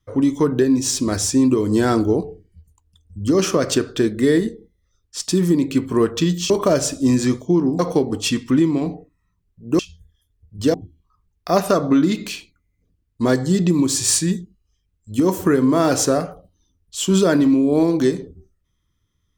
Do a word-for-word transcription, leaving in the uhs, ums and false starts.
kuliko Dennis Masindo Onyango, Joshua Cheptegei, Stephen Kiprotich, Lucas Inzikuru, Jacob Chiplimo, Arthur Blick, Majidi Musisi, Geoffrey Masa, Susan Muwonge,